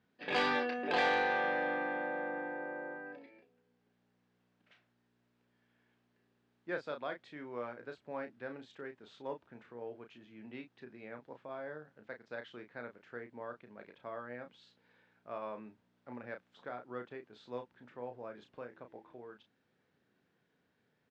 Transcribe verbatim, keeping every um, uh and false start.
Yes, I'd like to, uh, at this point, demonstrate the slope control, which is unique to the amplifier. In fact, it's actually kind of a trademark in my guitar amps. Um, I'm going to have Scott rotate the slope control while I just play a couple chords.